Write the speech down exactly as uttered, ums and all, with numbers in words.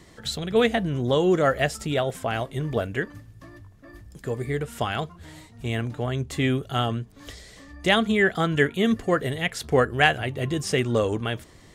So I'm going to go ahead and load our S T L file in Blender. Go over here to File, and I'm going to, um, down here under Import and Export, rather, I, I did say load. My